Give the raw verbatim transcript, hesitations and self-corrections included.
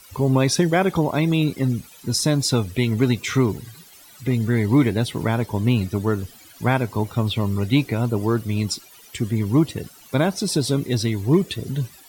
When I say radical, I mean in the sense of being really true, being very rooted. That's what radical means. The word radical comes from radika. The word means to be rooted. Monasticism is a rooted